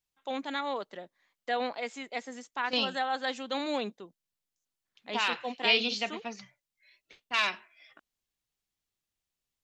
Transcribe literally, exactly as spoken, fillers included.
ponta na outra. Então, esse, essas espátulas, Sim. elas ajudam muito. A gente tá. vai comprar e a gente isso. dá pra fazer. Tá.